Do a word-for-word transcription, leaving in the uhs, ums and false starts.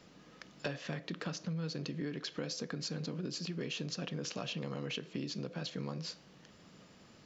Affected customers interviewed expressed their concerns over the situation, citing the slashing of membership fees in the past few months.